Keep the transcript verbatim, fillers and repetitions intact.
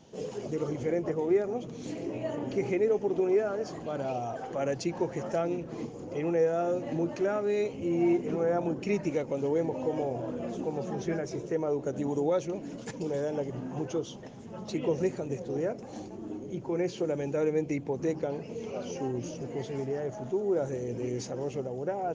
de los diferentes gobiernos, que genera oportunidades para, para chicos que están en una edad muy clave y en una edad muy crítica cuando vemos cómo, cómo funciona el sistema educativo uruguayo, una edad en la que muchos chicos dejan de estudiar y con eso lamentablemente hipotecan sus, sus posibilidades futuras de, de desarrollo laboral.